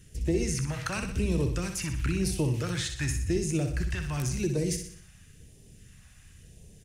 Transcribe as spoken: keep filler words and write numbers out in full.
Testezi măcar prin rotație, prin sondaj, testezi la câteva zile, dar este